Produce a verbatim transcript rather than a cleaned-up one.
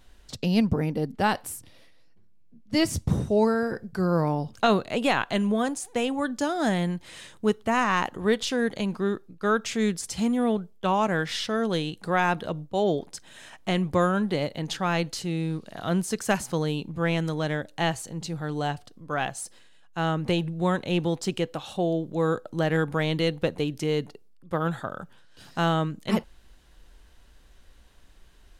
and branded. That's this poor girl. Oh, yeah. And once they were done with that, Richard and Gr- Gertrude's ten-year-old daughter, Shirley, grabbed a bolt and burned it and tried to unsuccessfully brand the letter S into her left breast. Um, they weren't able to get the whole word letter branded, but they did burn her. Um, and I-